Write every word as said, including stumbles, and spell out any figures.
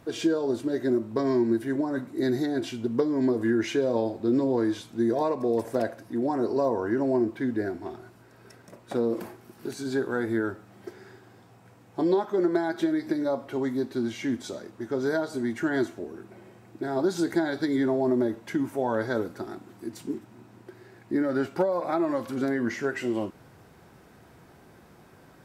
The shell is making a boom. If you want to enhance the boom of your shell, the noise, the audible effect, you want it lower. You don't want them too damn high. So this is it right here. I'm not going to match anything up till we get to the shoot site because it has to be transported. Now this is the kind of thing you don't want to make too far ahead of time. It's, you know, there's pro. I don't know if there's any restrictions on